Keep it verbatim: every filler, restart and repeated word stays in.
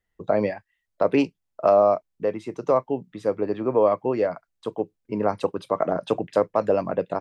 full time ya. Tapi uh, dari situ tuh aku bisa belajar juga bahwa aku ya cukup inilah cukup cepat cukup cepat dalam adaptasi.